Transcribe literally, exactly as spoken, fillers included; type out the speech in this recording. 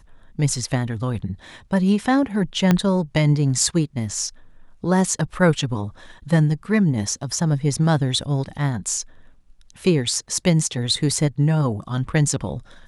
Missus van der Luyden, but he found her gentle, bending sweetness less approachable than the grimness of some of his mother's old aunts, fierce spinsters who said no on principle